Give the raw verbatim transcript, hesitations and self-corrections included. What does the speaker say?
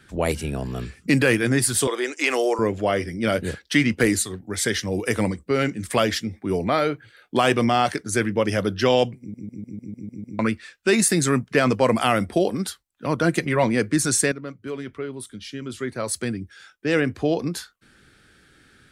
waiting on them. Indeed, and this is sort of in, in order of waiting. You know, yeah. G D P is sort of recession or economic boom, inflation, we all know. Labour market, does everybody have a job? I mean, these things are down the bottom are important. Oh, don't get me wrong. Yeah, business sentiment, building approvals, consumers, retail spending, they're important.